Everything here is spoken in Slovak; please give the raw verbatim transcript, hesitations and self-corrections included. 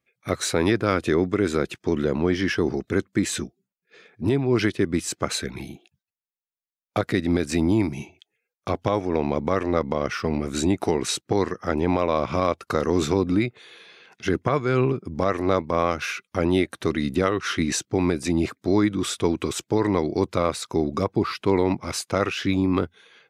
Ak sa nedáte obrezať podľa Mojžišovho predpisu, nemôžete byť spasení. A keď medzi nimi a Pavlom a Barnabášom vznikol spor a nemalá hádka, rozhodli, že Pavel, Barnabáš a niektorí ďalší spomedzi nich pôjdu s touto spornou otázkou k apoštolom a starším